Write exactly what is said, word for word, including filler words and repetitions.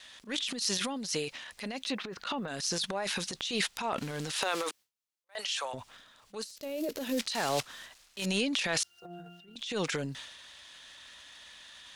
Rich Missus Romsey, connected with commerce as wife of the chief partner in the firm of Renshaw, was staying at the hotel in the interests of her three children.